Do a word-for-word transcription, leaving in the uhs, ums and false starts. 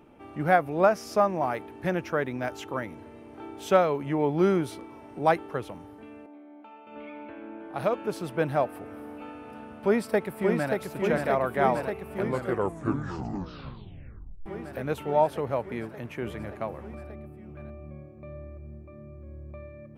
you have less sunlight penetrating that screen, so you will lose light prism. I hope this has been helpful. Please take a few Please minutes a few to check out our gallery and look at our pictures. And this will also help you in choosing a color.